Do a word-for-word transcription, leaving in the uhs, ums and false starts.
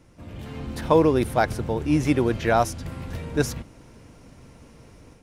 Totally flexible, easy to adjust. This